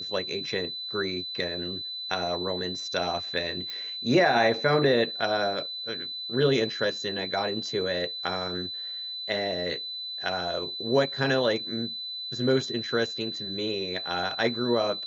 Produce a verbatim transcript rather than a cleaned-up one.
like ancient Greek and uh, Roman stuff. And yeah, I found it uh, really interesting. I got into it. Um, and uh, what kind of like m- was most interesting to me, uh, I grew up